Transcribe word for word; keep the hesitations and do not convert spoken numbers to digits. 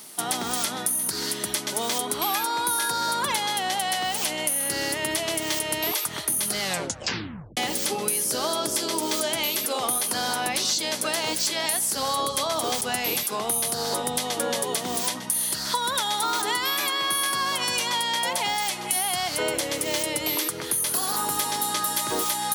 Соловейко,